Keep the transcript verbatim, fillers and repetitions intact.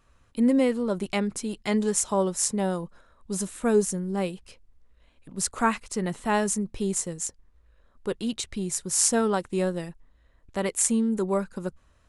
In the middle of the empty, endless hall of snow was a frozen lake. It was cracked in a thousand pieces, but each piece was so like the other that it seemed the work of a